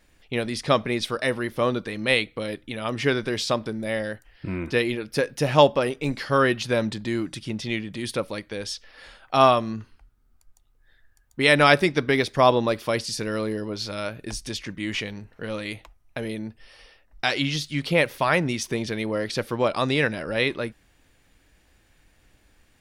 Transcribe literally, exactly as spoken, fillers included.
you know, these companies for every phone that they make, but, you know, I'm sure that there's something there mm. to, you know, to, to help uh, encourage them to do, to continue to do stuff like this. Um, but yeah, no, I think the biggest problem, like Feisty said earlier, was, uh, is distribution, really. I mean, uh, you just, you can't find these things anywhere except for what? On the internet, right? Like,